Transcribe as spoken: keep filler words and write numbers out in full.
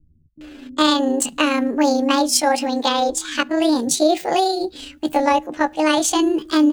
And um, we made sure to engage happily and cheerfully with the local population. And